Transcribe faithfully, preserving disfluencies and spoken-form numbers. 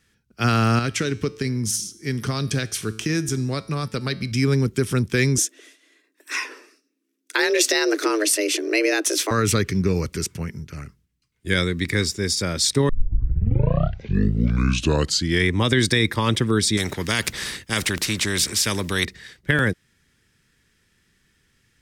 Uh, I try to put things in context for kids and whatnot that might be dealing with different things. I understand the conversation. Maybe that's as far as I can go at this point in time. Yeah, because this uh, story... News dot C A Mother's Day controversy in Quebec after teachers celebrate parents.